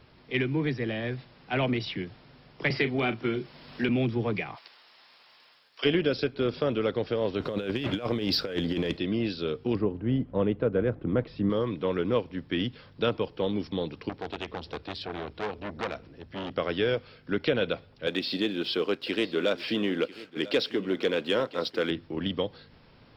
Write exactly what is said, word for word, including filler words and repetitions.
et le mauvais élève. Alors messieurs, pressez-vous un peu, le monde vous regarde. Prélude à cette fin de la conférence de Camp David, l'armée israélienne a été mise aujourd'hui en état d'alerte maximum dans le nord du pays. D'importants mouvements de troupes ont été constatés sur les hauteurs du Golan. Et puis par ailleurs, le Canada a décidé de se retirer de la finule. Les casques bleus canadiens installés au Liban